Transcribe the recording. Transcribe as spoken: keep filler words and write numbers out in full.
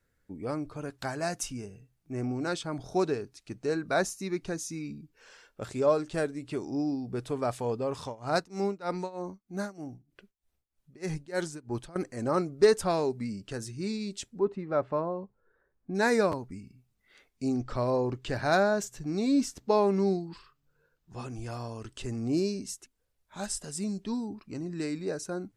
گویان کار غلطیه، نمونهش هم خودت که دل بستی به کسی و خیال کردی که او به تو وفادار خواهد موند، اما نموند. بهگرز بتان انان بتابی که از هیچ بتی وفا نیابی. این کار که هست نیست با نور، وان یار که نیست هست از این دور. یعنی لیلی اصلا